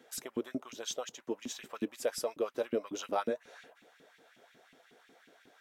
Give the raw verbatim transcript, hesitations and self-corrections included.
Wszystkie budynki użyteczności publicznej w Podobicach są geotermią ogrzewane.